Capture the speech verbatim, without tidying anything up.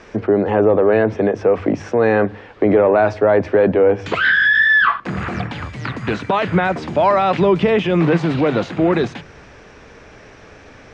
Improvement has all the ramps in it, so if we slam, we can get our last rides read to us. Despite Matt's far-out location, this is where the sport is